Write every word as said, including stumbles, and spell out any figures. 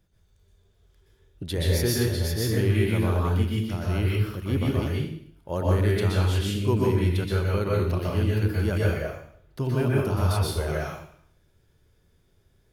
جیسے جیسے میری روانگی کی تاریخ قریب آئی اور میرے جانشین کو میری جگہ پر متعین کر دیا گیا تو میں اداس ہو گیا۔